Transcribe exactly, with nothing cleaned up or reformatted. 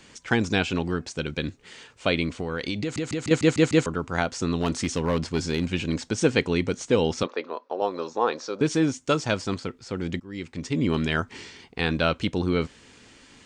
transnational groups that have been fighting for a diff, diff, diff, diff, diff, diff, diff, or perhaps than the one Cecil Rhodes was envisioning specifically, but still something along those lines. So this is does have some sort of degree of continuum there, and uh, people who have